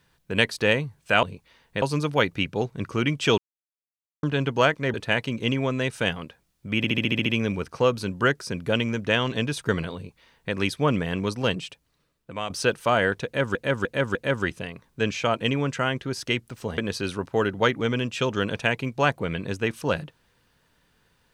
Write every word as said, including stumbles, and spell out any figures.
The next day, thousands of white people, including children, stormed into black neighborhoods, attacking anyone they found, beating them with clubs and bricks and gunning them down indiscriminately. At least one man was lynched. The mob set fire to every, every, every, everything, then shot anyone trying to escape the flames. Witnesses reported white women and children attacking black women as they fled.